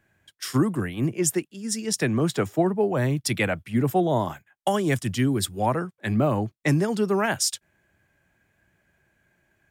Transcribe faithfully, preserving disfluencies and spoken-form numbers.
TruGreen is the easiest and most affordable way to get a beautiful lawn. All you have to do is water and mow, and they'll do the rest.